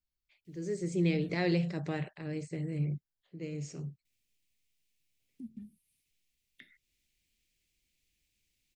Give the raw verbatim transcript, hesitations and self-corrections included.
Entonces es inevitable escapar a veces de, de eso. Ujú.